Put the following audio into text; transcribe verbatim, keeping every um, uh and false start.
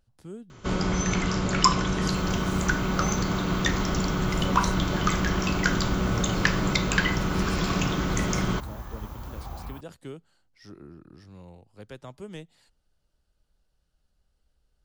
peu. Dans les compilations. Ce qui veut dire que, je, je me répète un peu, mais